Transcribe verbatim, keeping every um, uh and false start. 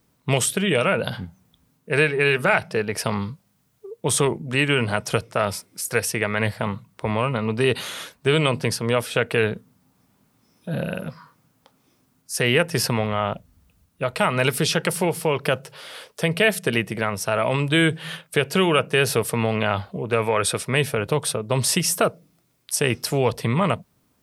Måste du göra det? Mm. Är det, är det värt det liksom? Och så blir du den här trötta, stressiga människan på morgonen. Och det, det är väl någonting som jag försöker eh, säga till så många jag kan. Eller försöka få folk att tänka efter lite grann så här. Om du, för jag tror att det är så för många, och det har varit så för mig förut också. De sista, säg två timmarna